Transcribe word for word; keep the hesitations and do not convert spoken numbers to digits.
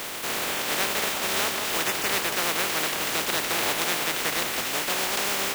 এখান থেকে শুনলাম ওই দিক থেকে যেতে হবে, মানে ফুটপাথের একদম অপোজিট দিক থেকে। মোটামুটি